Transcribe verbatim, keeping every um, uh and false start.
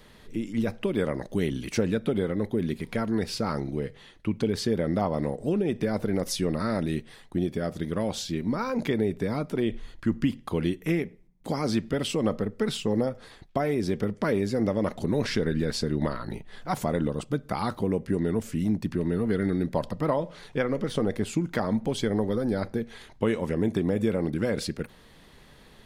gli attori erano quelli, cioè gli attori erano quelli che carne e sangue tutte le sere andavano o nei teatri nazionali, quindi teatri grossi, ma anche nei teatri più piccoli, e quasi persona per persona, paese per paese, andavano a conoscere gli esseri umani, a fare il loro spettacolo, più o meno finti, più o meno veri, non importa, però erano persone che sul campo si erano guadagnate. Poi ovviamente i media erano diversi, per